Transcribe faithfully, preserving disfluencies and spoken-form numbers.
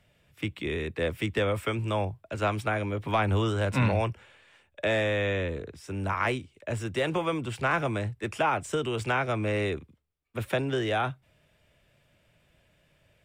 fik, øh, da, fik, da jeg var femten år. Altså ham snakker med på vejen herud her til mm. morgen. Øh, så nej, altså det er an på, hvem du snakker med. Det er klart, sidder du og snakker med, hvad fanden ved jeg,